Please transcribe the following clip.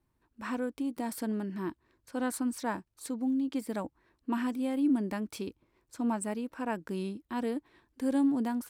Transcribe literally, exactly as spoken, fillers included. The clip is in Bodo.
भारती दासनमोनहा सरासनस्रा सुबुंनि गेजेराव माहारियारि मोनदांथि, समाजारि फाराग गैयै आरो धोरोम उदांस्रि